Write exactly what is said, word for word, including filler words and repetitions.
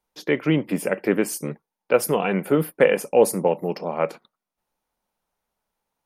der Greenpeace-Aktivisten, das nur einen fünf PS Außenbordmotor hat.